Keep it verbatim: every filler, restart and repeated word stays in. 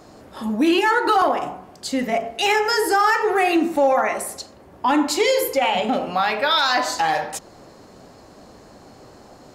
We are going to the Amazon rainforest on Tuesday. Oh my gosh. At